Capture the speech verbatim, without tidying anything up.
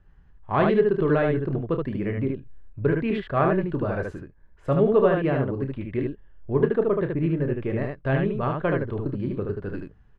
ஆயிரத்து தொள்ளாயிரத்து முப்பத்தி இரண்டில் பிரிட்டிஷ் காலனித்துவ அரசு சமூக வாரியான ஒதுக்கீட்டில் ஒடுக்கப்பட்ட பிரிவினருக்கென தனி வாக்காளர் தொகுதியை வகுத்தது.